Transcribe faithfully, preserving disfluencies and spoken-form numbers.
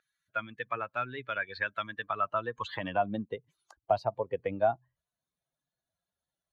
altamente palatable, y para que sea altamente palatable, pues generalmente pasa porque tenga